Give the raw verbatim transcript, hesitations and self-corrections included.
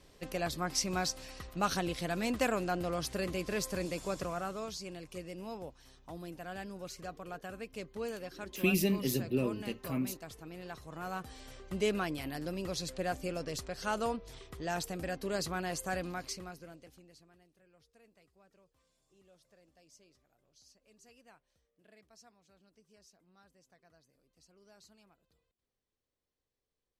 que las máximas bajan ligeramente, rondando los treinta y tres a treinta y cuatro grados, y en el que de nuevo aumentará la nubosidad por la tarde, que puede dejar chubascos con tormentas también en la jornada de mañana. El domingo se espera cielo despejado. Las temperaturas van a estar en máximas durante el fin de semana entre los treinta y cuatro y los treinta y seis grados. Enseguida repasamos las noticias más destacadas de hoy. Te saluda Sonia Maroto.